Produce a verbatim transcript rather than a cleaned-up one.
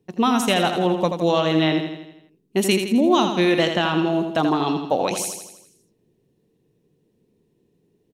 että mä oon siellä ulkopuolinen ja sit mua pyydetään muuttamaan pois.